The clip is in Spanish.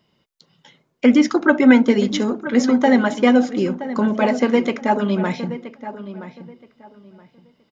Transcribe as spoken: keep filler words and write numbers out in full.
El disco propiamente dicho resulta demasiado frío como para ser detectado en la imagen.